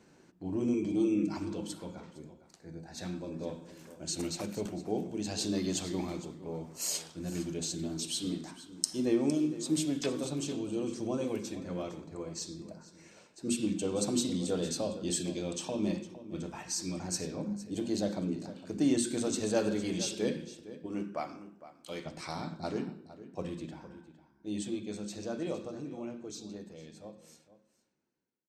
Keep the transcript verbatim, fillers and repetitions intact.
모르는 분은 아무도 없을 것 같고요. 그래도 다시 한 번 더 말씀을 살펴보고 우리 자신에게 적용하고 또 은혜를 누렸으면 싶습니다. 이 내용은 삼십일 절부터 삼십오 절은 두 번에 걸친 대화로 되어 있습니다. 삼십일 절과 삼십이 절에서 예수님께서 처음에 먼저 말씀을 하세요. 이렇게 시작합니다. 그때 예수께서 제자들에게 이르시되 오늘 밤 너희가 다 나를 버리리라. 예수님께서 제자들이 어떤 행동을 할 것인지에 대해서